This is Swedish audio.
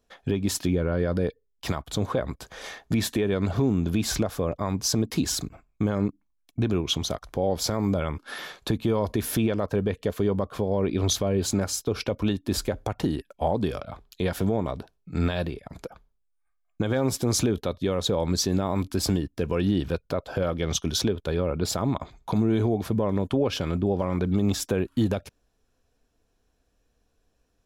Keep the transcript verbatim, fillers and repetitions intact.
registrerar jag det knappt som skämt. Visst är det en hundvissla för antisemitism, men det beror som sagt på avsändaren. Tycker jag att det är fel att Rebecca får jobba kvar inom Sveriges näst största politiska parti? Ja, det gör jag. Är jag förvånad? Nej, det är jag inte. När vänstern slutat göra sig av med sina antisemiter var det givet att högern skulle sluta göra detsamma. Kommer du ihåg för bara något år sedan dåvarande minister Ida